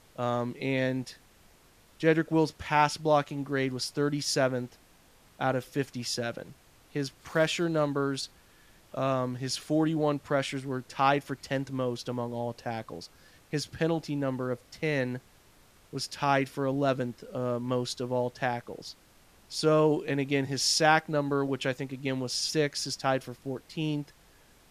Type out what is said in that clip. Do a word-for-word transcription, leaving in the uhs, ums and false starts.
Um, and Jedrick Will's pass blocking grade was thirty-seventh out of fifty-seven. His pressure numbers, um, his forty-one pressures were tied for tenth most among all tackles. His penalty number of ten was tied for eleventh uh, most of all tackles. So, and again, his sack number, which I think again was six, is tied for fourteenth.